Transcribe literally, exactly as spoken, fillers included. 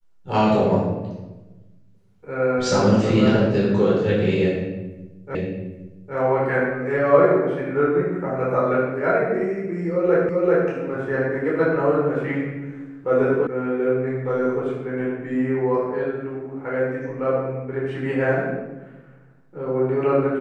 اه طبعا. بس آه عملوا فيه تمام. حتى كو- ذكية. هو كان اي اي وماشين ليرنينج، فاحنا اتعلمنا يعني بي بيقول لك بيقول لك المش يعني بيجيب لك من اول الماشين، بدأ يخش في ليرنينج، بدأ يخش في ان ال بي و ار ال والحاجات دي كلها بن- بنمشي بيها يعني. والنيورال